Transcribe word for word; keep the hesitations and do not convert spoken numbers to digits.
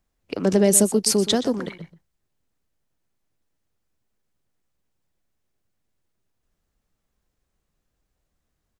मतलब ऐसा कुछ सोचा तुमने?